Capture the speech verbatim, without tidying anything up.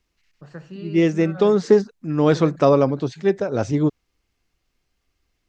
O sea, Y sí, sí desde lo... entonces no he soltado la motocicleta, la sigo.